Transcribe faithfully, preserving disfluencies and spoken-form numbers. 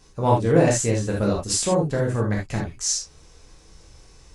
Among the rest, he has developed a strong turn for mechanics.